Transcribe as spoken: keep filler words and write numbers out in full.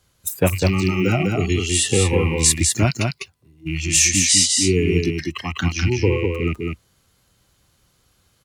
Fernanda, régisseur du spectacle. Je suis ici depuis trois quatre jours.